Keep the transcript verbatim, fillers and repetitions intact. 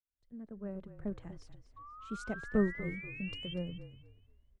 Another word of protest, she stepped boldly into the room.